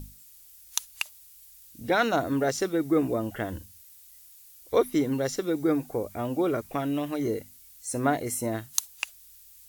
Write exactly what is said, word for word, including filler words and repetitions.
Ghana Mbrasebegwem wankran. Ofi Mbrasebegwem ko Angola kwan no ho ye sema esia.